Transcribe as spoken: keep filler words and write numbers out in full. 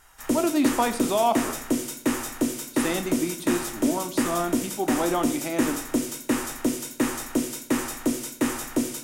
What do these places offer? Sandy beaches, warm sun, people to wait on you hand in